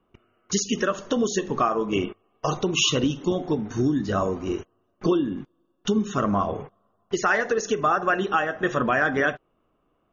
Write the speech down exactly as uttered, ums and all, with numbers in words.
जिसकी तरफ तुम उसे पुकारोगे और तुम शरीकों को भूल जाओगे। कुल, तुम फरमाओ। इस आयत और इसके बाद वाली आयत में फरमाया गया